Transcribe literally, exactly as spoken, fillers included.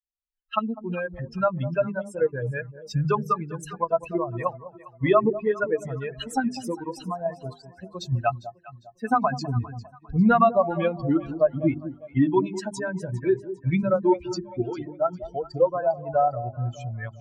한국군의 베트남 민간인 학살에 대해 진정성 있는 사과가 필요하며 위안부 피해자 배상에 타산 지석으로 삼아야 할 것입니다. 세상 만지보니 동남아 가보면 도요타가 일 위, 일본이 차지한 자리를 우리나라도 비집고 일단 더 들어가야 합니다. 라고 보내주셨네요.